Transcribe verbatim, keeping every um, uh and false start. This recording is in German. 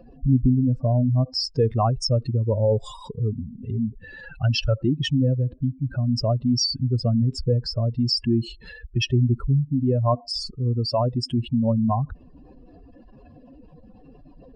Bodybuilding-Erfahrung hat, der gleichzeitig aber auch ähm, eben einen strategischen Mehrwert bieten kann, sei dies über sein Netzwerk, sei dies durch bestehende Kunden, die er hat, oder sei dies durch einen neuen Markt.